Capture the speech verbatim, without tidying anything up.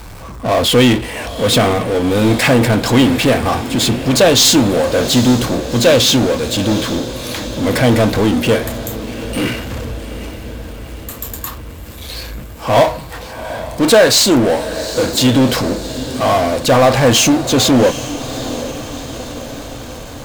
啊，所以我想我们看一看投影片哈，就是不再是我的基督徒，不再是我的基督徒。我们看一看投影片。好，不再是我的基督徒啊，加拉太书，这是我